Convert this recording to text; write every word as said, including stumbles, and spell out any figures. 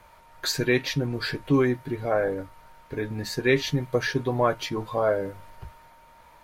K srečnemu še tuji prihajajo, pred nesrečnim pa še domači uhajajo.